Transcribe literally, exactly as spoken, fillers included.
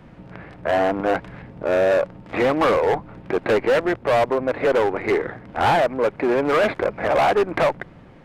and uh, uh, Jim Rowe to take every problem that hit over here. I haven't looked at any of the rest of them. Hell, I didn't talk to